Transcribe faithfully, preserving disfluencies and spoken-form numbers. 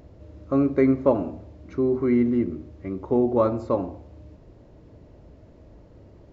Ng Teng Fong Choo Hwee Lim and Koh Guan Song